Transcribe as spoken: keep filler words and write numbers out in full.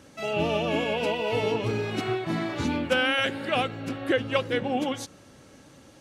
Deja que yo te busque.